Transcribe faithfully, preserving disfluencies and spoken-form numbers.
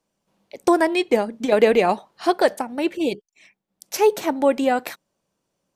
ตัวนั้นนี่เดี๋ยวเดี๋ยวเดี๋ยวเดี๋ยวถ้าเกิดจำไม่ผิดใช่แคมโบเดีย